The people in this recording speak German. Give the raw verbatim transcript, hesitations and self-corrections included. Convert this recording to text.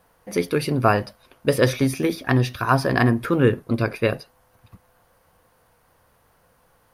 sich durch den Wald, bis er schließlich eine Straße in einem Tunnel unterquert.